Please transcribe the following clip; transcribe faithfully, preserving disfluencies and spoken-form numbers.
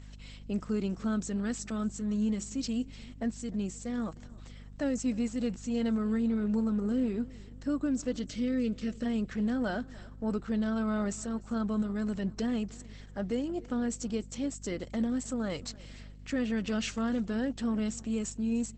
including clubs and restaurants in the inner city and Sydney South. Those who visited Sienna Marina in Woolloomooloo, Pilgrim's Vegetarian Cafe in Cronulla, or the Cronulla R S L Club on the relevant dates are being advised to get tested and isolate. Treasurer Josh Frydenberg told S B S News